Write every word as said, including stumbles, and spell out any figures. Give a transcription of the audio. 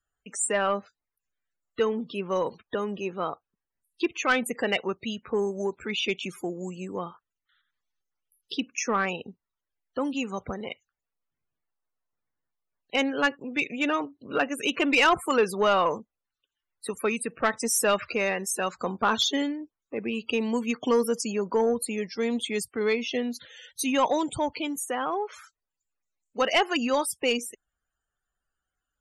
excel. Don't give up. Don't give up. Keep trying to connect with people who appreciate you for who you are. Keep trying. Don't give up on it. And like, you know, like it can be helpful as well. So for you to practice self-care and self-compassion, maybe it can move you closer to your goal, to your dreams, to your aspirations, to your own talking self. Whatever your space